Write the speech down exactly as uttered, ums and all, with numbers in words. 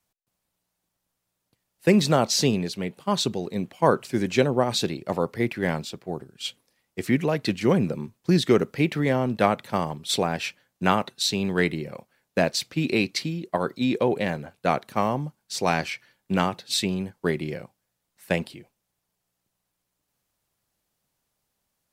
Things Not Seen is made possible in part through the generosity of our Patreon supporters. If you'd like to join them, please go to patreon.com slash notseenradio. That's P-A-T-R-E-O-N dot com slash notseenradio. Thank you.